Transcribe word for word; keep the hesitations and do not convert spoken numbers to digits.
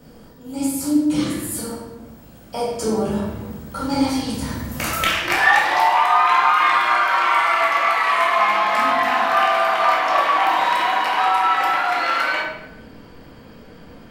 Nessun cazzo è duro come la vita.